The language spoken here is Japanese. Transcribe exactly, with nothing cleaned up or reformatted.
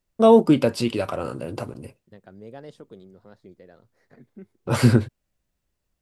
が多くいた地域だからなんだよね、多分ね。なんかメガネ職人の話みたいだな。